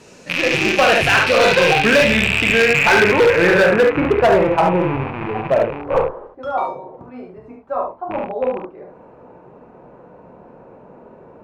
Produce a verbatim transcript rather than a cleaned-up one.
이빨에 딱 껴가지고 블랙 립스틱을 바르고 블랙 핑크까지 다 묻어주는 이빨에. 그럼 우리 이제 직접 한번 먹어볼게요.